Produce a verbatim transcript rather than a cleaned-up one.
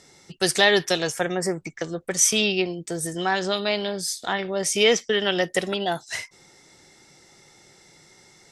Y pues claro, todas las farmacéuticas lo persiguen, entonces más o menos algo así es, pero no la he terminado.